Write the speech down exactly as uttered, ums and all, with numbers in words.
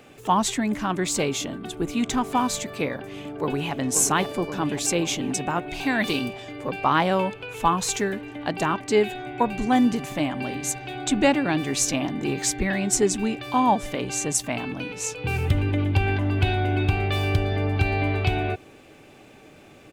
Fostering Conversations with Utah Foster Care, where we have insightful conversations about parenting for bio, foster, adoptive, or blended families to better understand the experiences we all face as families.